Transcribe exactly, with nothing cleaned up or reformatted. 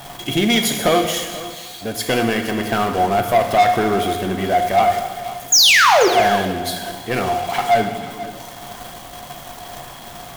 he needs a coach that's going to make him accountable, and I thought Doc Rivers was going to be that guy. And, you know, I,